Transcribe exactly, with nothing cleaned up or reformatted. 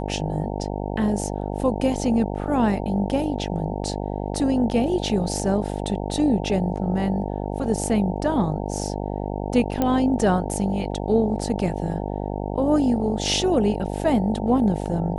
affectionate as forgetting a prior engagement to engage yourself to two gentlemen for the same dance, decline dancing it altogether, or you will surely offend one of them.